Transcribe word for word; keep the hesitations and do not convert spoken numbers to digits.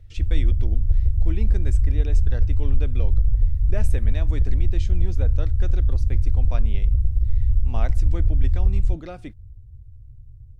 și pe YouTube, cu link în descriere spre articolul de blog. De asemenea, voi trimite și un newsletter către prospecții companiei. Marți, voi publica un infografic